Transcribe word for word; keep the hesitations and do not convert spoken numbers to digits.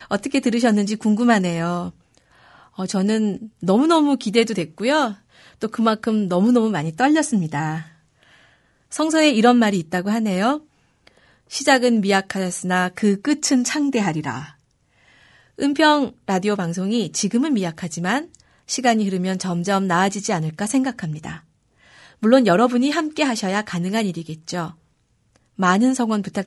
어떻게 들으셨는지 궁금하네요. 어, 저는 너무너무 기대도 됐고요. 또 그만큼 너무너무 많이 떨렸습니다. 성서에 이런 말이 있다고 하네요. 시작은 미약하였으나 그 끝은 창대하리라. 은평 라디오 방송이 지금은 미약하지만 시간이 흐르면 점점 나아지지 않을까 생각합니다. 물론 여러분이 함께 하셔야 가능한 일이겠죠. 많은 성원 부탁드립니다.